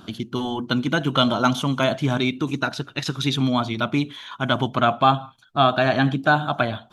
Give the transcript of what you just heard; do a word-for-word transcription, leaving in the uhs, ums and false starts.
kayak gitu. Dan kita juga nggak langsung kayak di hari itu kita ekse- eksekusi semua sih, tapi ada beberapa eh, kayak yang kita apa ya